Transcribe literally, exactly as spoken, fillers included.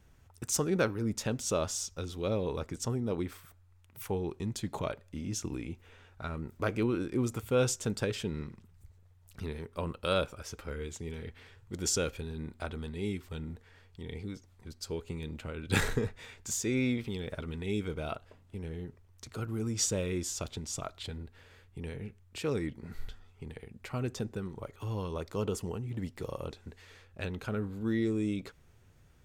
it's something that really tempts us as well. Like it's something that we f- fall into quite easily. Um, like it was, it was the first temptation, you know, on earth, I suppose, you know, with the serpent and Adam and Eve, when, you know, he was, he was talking and trying to deceive, you know, Adam and Eve about, you know, did God really say such and such? And, you know, surely, you know, trying to tempt them like, oh, like God doesn't want you to be God, and, and kind of really